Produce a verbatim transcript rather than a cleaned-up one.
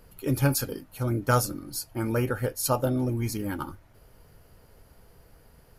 intensity, killing dozens, and later hit southern Louisiana.